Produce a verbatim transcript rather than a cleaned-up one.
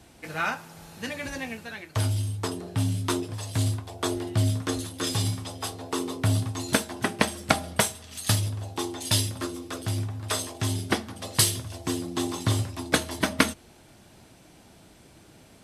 ഇതിനെ കിട്ടുന്ന തന്നെ കിട്ടുന്ന കിട്ടുന്ന